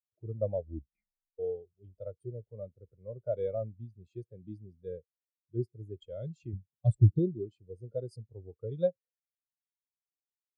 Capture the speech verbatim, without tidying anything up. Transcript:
curând am avut o, o interacțiune cu un antreprenor care era în business și este în business de doisprezece ani și ascultându-l și văzând care sunt provocările,